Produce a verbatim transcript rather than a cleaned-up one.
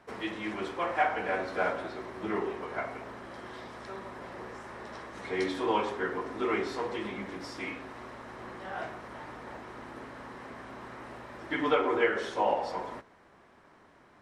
did he was what happened at his baptism, literally what happened. Okay, he's still the Holy Spirit, but literally something that you can see. Yeah. The people that were there saw something.